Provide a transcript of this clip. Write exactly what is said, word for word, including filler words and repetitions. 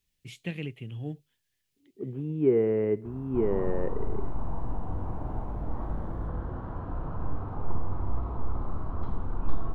اشتغلت هنا اهو. دي آه، دي آه،